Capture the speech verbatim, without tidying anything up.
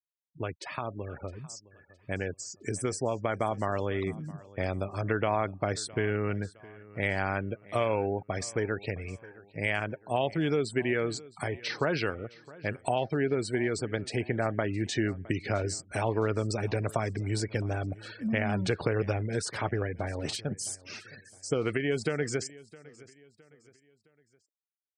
like toddlerhoods. And it's Is This Love by Bob Marley, and The Underdog by Spoon, and Oh by Sleater-Kinney. And all three of those videos I treasure, and all three of those videos have been taken down by YouTube because algorithms identified the music in them and declared them as copyright violations. So the videos don't exist.